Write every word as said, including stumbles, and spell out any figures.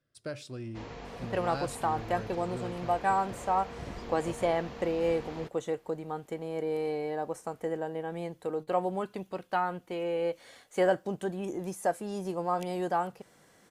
Sempre una costante, anche quando sono in vacanza, quasi sempre comunque cerco di mantenere la costante dell'allenamento, lo trovo molto importante sia dal punto di vista fisico, ma mi aiuta anche